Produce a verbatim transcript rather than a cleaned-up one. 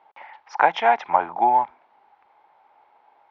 Скачать Марго.